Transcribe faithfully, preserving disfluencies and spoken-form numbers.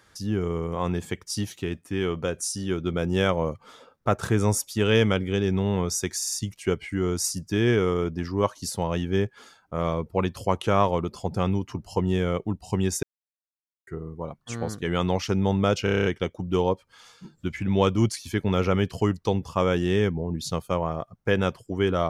Euh, un effectif qui a été euh, bâti euh, de manière euh, pas très inspirée malgré les noms euh, sexy que tu as pu euh, citer, euh, des joueurs qui sont arrivés euh, pour les trois quarts le trente et un août ou le premier euh, ou le premier septembre. Euh, voilà, je mmh. pense qu'il y a eu un enchaînement de matchs avec la Coupe d'Europe depuis le mois d'août, ce qui fait qu'on n'a jamais trop eu le temps de travailler. Bon, Lucien Favre a peine à trouver la,